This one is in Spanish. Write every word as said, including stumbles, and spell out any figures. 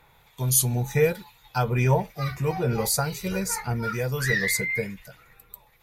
Con su mujer abrió un club en Los Ángeles a mediados de los setenta.